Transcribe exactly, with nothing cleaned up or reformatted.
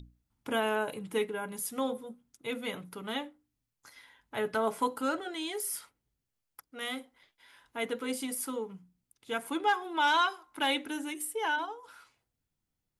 para integrar nesse novo evento, né? Aí eu tava focando nisso, né? Aí depois disso, já fui me arrumar para ir presencial.